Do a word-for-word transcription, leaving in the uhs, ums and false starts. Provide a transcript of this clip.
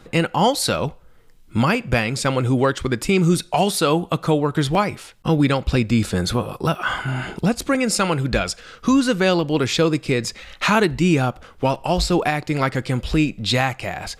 and also might bang someone who works with a team who's also a coworker's wife. Oh, we don't play defense. Well, let, let's bring in someone who does. Who's available to show the kids how to D-up while also acting like a complete jackass?